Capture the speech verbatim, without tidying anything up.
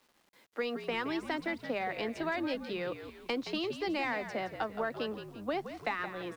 Bring family-centered care into our N I C U and change the narrative of working with families